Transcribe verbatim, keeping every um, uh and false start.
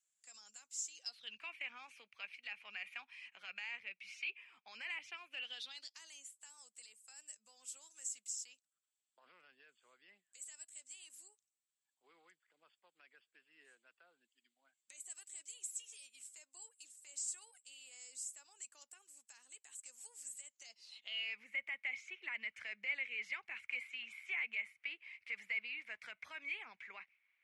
Commandant Piché offre une conférence au profit de la Fondation Robert Piché. On a la chance de le rejoindre à l'instant au téléphone. Bonjour, Monsieur Piché. Bonjour, Geneviève, ça va bien? Bien, ça va très bien, et vous? Oui, oui, puis comment se porte ma Gaspésie natale, ni plus ni moins? Bien, ça va très bien ici. Il fait beau, il fait chaud, et euh, justement, on est content de vous parler parce que vous, vous êtes euh, vous êtes attaché à notre belle région parce que c'est ici, à Gaspé, que vous avez eu votre premier emploi.